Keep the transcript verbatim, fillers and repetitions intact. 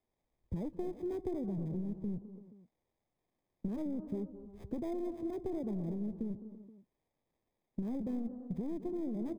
体操しなければなりません。毎日宿題をしなければなりません。毎晩じゅうじに寝な